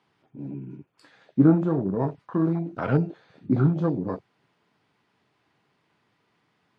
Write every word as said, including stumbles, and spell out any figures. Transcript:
음, 이론적으로 풀링 다른 이론적으로